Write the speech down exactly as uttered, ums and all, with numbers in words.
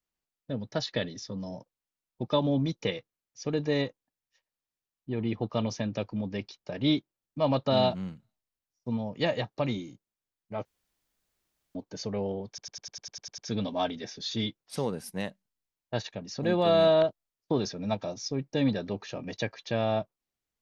でも確かにその、他も見て、それでより他の選択もできたり、まあまうんうた、ん。その、いや、やっぱり楽と思ってそれをつつつつつつつ継ぐのもありですし、そうですね。確かにそれ本当に。は、そうですよね。なんかそういった意味では読書はめちゃくちゃ